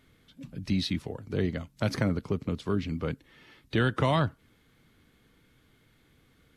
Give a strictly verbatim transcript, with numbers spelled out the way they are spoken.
D C for. There you go. That's kind of the Cliff Notes version. But Derek Carr.